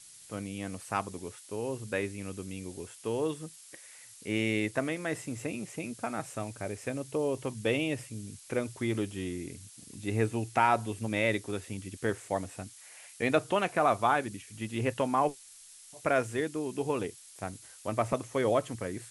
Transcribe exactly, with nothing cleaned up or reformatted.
Toninha no sábado gostoso, dezinho no domingo gostoso. E também, mas assim, sem, sem encanação, cara. Esse ano eu tô, tô bem, assim, tranquilo de, de resultados numéricos, assim, de, de performance, sabe? Eu ainda tô naquela vibe, bicho, de, de retomar o prazer do, do rolê, sabe? O ano passado foi ótimo pra isso.